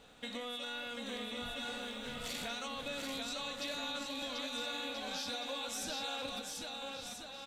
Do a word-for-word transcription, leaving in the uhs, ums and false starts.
خراب روزا گرم بودم شبا سرد